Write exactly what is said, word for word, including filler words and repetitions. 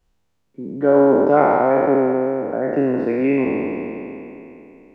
الجو بتاعها تنسجين